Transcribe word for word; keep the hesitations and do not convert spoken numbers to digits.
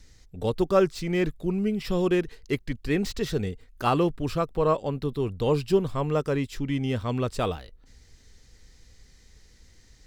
গতকাল চীনের কুনমিং শহরের একটি ট্রেন স্টেশনে কালো পোশাক পরা অন্তত দশ জন হামলাকারী ছুরি নিয়ে হামলা চালায়।